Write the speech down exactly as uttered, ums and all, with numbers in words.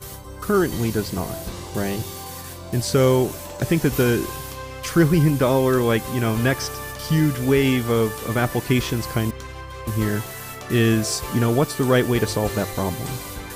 currently does not, right? And so I think that the trillion dollar, like, you know, next huge wave of, of applications kind of here is, you know, what's the right way to solve that problem?